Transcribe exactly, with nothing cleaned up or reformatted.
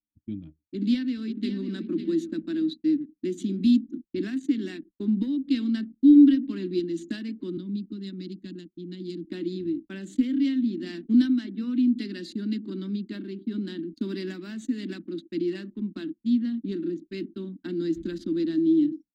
El día de hoy tengo una propuesta para usted. Les invito que la CELAC convoque a una cumbre por el bienestar económico de América Latina y el Caribe para hacer realidad una mayor integración económica regional sobre la base de la prosperidad compartida y el respeto a nuestras soberanías.